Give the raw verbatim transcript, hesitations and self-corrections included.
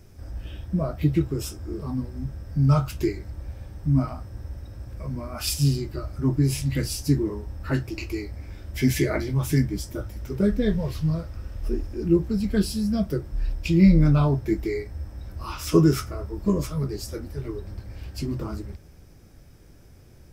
まあ結局あのなくて、まあ、まあしちじかろくじ過ぎかしちじ頃帰ってきて「先生ありませんでした」って言うと、大体もうそのろくじかしちじになったら機嫌が治ってて「あそうですかご苦労様でした」みたいなことで仕事始めて。